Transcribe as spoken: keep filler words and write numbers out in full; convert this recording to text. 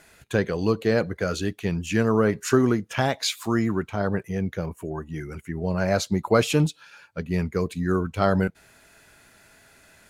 take a look at, because it can generate truly tax-free retirement income for you. And if you want to ask me questions, again, go to your retirement